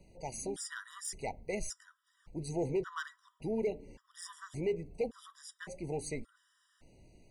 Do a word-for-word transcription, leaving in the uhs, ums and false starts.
a educação cearense, que é a pesca, o desenvolvimento da maricultura, o desenvolvimento de tantas outras coisas que vão ser